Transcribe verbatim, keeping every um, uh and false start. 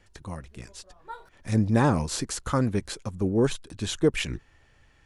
to guard against. And now six convicts of the worst description